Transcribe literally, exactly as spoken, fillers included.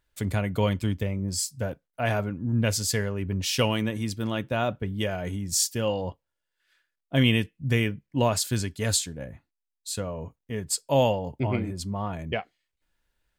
and kind of going through things that I haven't necessarily been showing that he's been like that. But yeah, he's still, I mean, it, they lost Physick yesterday, so it's all mm-hmm. on his mind. Yeah.